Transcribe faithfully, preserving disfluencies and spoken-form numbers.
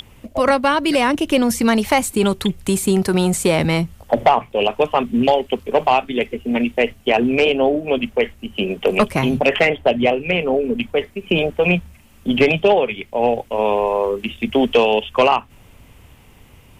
probabile anche che non si manifestino tutti i sintomi insieme. Esatto, la cosa molto probabile è che si manifesti almeno uno di questi sintomi. Okay. In presenza di almeno uno di questi sintomi, i genitori o uh, l'istituto scolastico